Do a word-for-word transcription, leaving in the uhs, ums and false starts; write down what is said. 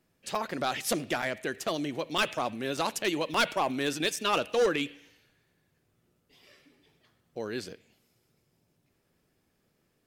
talking about some guy up there telling me what my problem is. I'll tell you what my problem is, and it's not authority. Or is it?